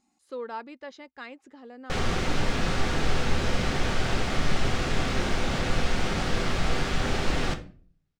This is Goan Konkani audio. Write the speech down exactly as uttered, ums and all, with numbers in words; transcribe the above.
सोडा बी तशें कांयच घालना.